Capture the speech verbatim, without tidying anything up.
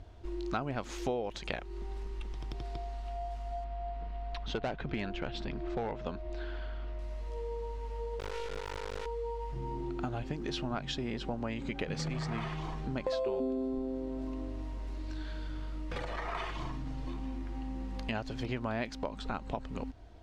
Now we have four to get. So that could be interesting, four of them. And I think this one actually is one where you could get this easily mixed up. You have to forgive my Xbox app popping up.